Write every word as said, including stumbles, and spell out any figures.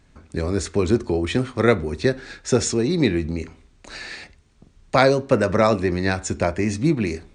И он использует коучинг в работе со своими людьми. Павел подобрал для меня цитаты из Библии.